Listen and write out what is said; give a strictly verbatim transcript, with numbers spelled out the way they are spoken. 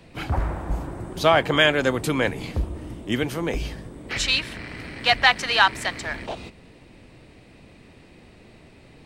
Sorry, Commander, there were too many. Even for me. Chief, get back to the Ops Center.